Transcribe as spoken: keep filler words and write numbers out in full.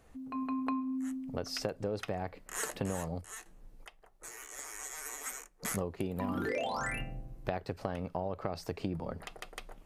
Let's set those back to normal. Low key, now I'm back to playing all across the keyboard.